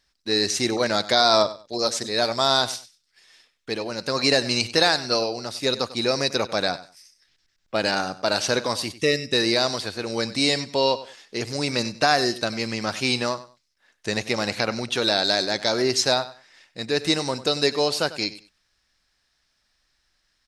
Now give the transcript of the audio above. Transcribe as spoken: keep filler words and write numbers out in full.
de decir, bueno, acá puedo acelerar más, pero bueno, tengo que ir administrando unos ciertos kilómetros para, para, para ser consistente, digamos, y hacer un buen tiempo. Es muy mental también, me imagino. Tenés que manejar mucho la, la- la cabeza. Entonces tiene un montón de cosas que,